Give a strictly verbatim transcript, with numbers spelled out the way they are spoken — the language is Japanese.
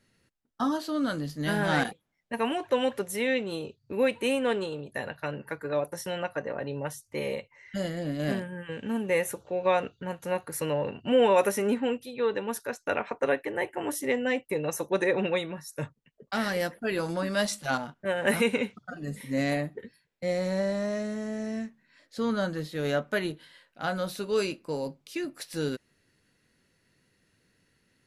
ああ、そうなんですね。はい。はい。なんかもっともっと自由に動いていいのに、みたいな感覚が私の中ではありまして、ええ、うんええ、うん、なんでそこがなんとなくその、もう私日本企業でもしかしたら働けないかもしれないっていうのはそこで思いました。ああ、やっぱり思いました。はあ、そい。うなんですね。ええ、そうなんですよ。やっぱり、あの、すごい、こう、窮屈